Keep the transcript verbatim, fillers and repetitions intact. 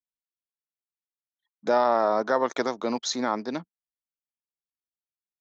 ده جبل كده في جنوب سيناء عندنا.